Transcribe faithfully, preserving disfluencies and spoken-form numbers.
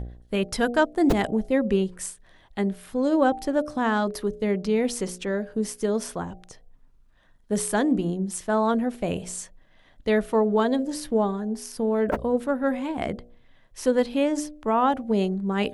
They took up the net with their beaks and flew up to the clouds with their dear sister who still slept. The sunbeams fell on her face. Therefore one of the swans soared over her head, so that his broad wing might